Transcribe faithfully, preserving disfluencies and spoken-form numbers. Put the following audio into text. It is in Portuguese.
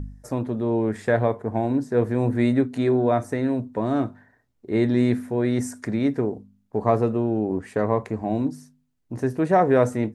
assunto do Sherlock Holmes, eu vi um vídeo que o Arsène Lupin, ele foi escrito por causa do Sherlock Holmes. Não sei se tu já viu assim,